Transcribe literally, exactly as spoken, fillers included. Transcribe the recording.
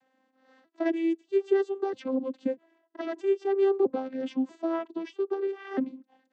ولی یکی از اون بچه‌ها بود که البته یه کمی هم با بقیه‌شون فرق داشت و برای همین